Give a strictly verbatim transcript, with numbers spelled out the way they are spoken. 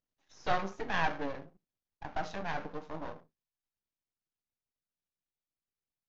Sou alucinada, apaixonada por forró.